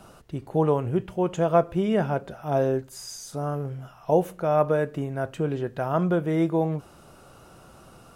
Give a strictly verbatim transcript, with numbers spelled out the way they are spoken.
Die Kolonhydrotherapie hat als Aufgabe die natürliche Darmbewegung.